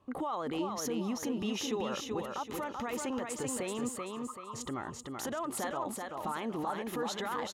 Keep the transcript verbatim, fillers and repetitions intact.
Quality, Quality, so you can, so be, you sure, can be sure with upfront pricing that's the same, same customer. So don't settle. Find love at first drive.